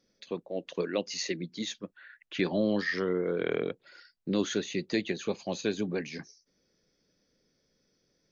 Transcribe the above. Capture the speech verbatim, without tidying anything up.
contre l'antisémitisme qui ronge euh, nos sociétés, qu'elles soient françaises ou belges.